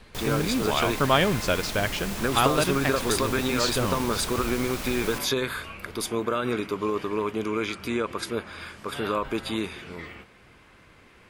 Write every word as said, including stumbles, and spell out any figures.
Meanwhile, for my own satisfaction, I'll let an expert look at these stones. To jsme ubránili, to bylo, to bylo hodně důležitý a pak jsme, pak jsme v zápětí, no,